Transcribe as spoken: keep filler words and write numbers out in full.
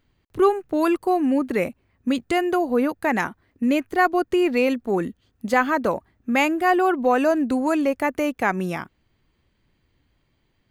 ᱩᱯᱨᱩᱢ ᱯᱳᱞ ᱠᱚ ᱢᱩᱫᱽᱨᱮ ᱢᱤᱫᱴᱟᱝ ᱫᱚ ᱦᱳᱭᱳᱜ ᱠᱟᱱᱟ ᱱᱮᱛᱨᱟᱵᱚᱛᱤ ᱨᱮᱞ ᱯᱳᱞ ᱡᱟᱦᱟᱸ ᱫᱚ ᱢᱮᱝᱜᱟᱞᱳᱨ ᱵᱚᱞᱚᱱ ᱫᱩᱣᱟᱹᱨ ᱞᱮᱠᱟᱛᱮᱭ ᱠᱟᱹᱢᱤᱭᱟ ᱾